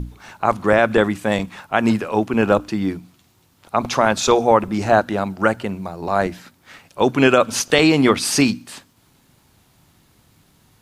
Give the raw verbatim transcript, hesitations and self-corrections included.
I've grabbed everything. I need to open it up to you. I'm trying so hard to be happy. I'm wrecking my life. Open it up and stay in your seat.